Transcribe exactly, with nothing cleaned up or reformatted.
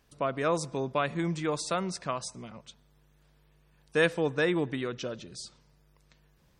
By Beelzebul, by whom do your sons cast them out? Therefore they will be your judges.